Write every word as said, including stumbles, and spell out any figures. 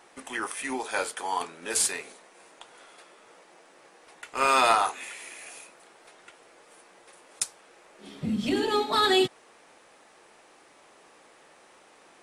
Nuclear fuel has gone missing. Uh, you don't want to